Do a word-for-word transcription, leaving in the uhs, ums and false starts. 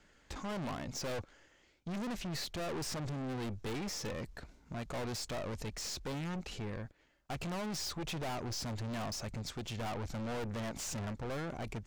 timeline. So even if you start with something really basic, like I'll just start with expand here, I can always switch it out with something else. I can switch it out with a more advanced sampler. I could